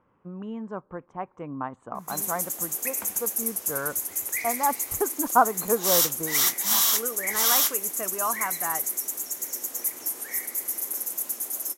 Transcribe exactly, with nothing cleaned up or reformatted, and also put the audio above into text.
means of protecting myself. I'm trying to predict the future, and that's just not a good way to be. Absolutely, and I like what you said. We all have that